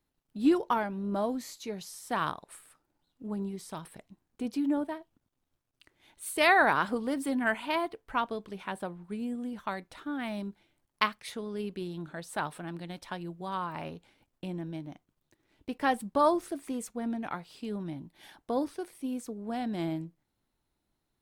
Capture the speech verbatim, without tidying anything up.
You are most yourself when you soften. Did you know that? Sarah, who lives in her head, probably has a really hard time actually being herself. And I'm going to tell you why in a minute. Because both of these women are human. Both of these women